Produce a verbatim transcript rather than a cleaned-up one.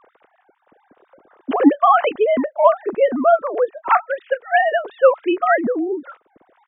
Once again, once again, Mother was Opera Soprano Sophie Arnold.